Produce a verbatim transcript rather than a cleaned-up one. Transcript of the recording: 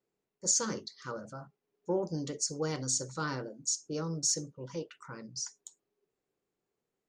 The site, however, broadened its awareness of violence beyond simple hate crimes.